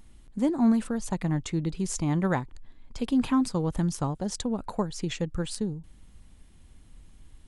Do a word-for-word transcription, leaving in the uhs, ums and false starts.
Then only for a second or two did he stand erect, taking counsel with himself as to what course he should pursue.